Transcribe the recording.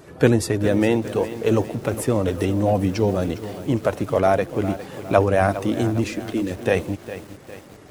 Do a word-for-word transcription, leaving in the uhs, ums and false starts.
per l'insediamento e l'occupazione dei nuovi giovani, in particolare quelli laureati in discipline tecniche.